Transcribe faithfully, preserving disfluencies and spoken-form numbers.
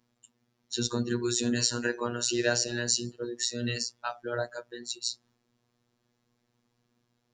Sus contribuciones son reconocidas en las introducciones a "Flora Capensis".